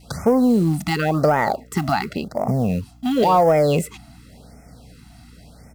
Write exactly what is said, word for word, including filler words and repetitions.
prove that I'm black to black people. Mm. Mm. Always.